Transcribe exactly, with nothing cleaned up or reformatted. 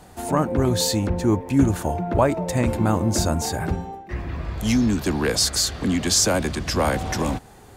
front row seat to a beautiful white tank mountain sunset. You knew the risks when you decided to drive drone.